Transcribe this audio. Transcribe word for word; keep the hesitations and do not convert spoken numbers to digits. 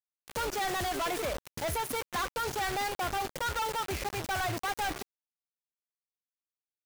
চেয়ারম্যানের বাড়িতে এসএসসি প্রাক্তন চেয়ারম্যান তথা উত্তরবঙ্গ বিশ্ববিদ্যালয়ের উপাচার্য